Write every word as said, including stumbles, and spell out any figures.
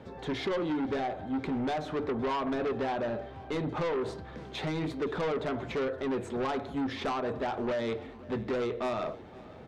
to show you that you can mess with the raw metadata in post, change the color temperature, and it's like you shot it that way the day of.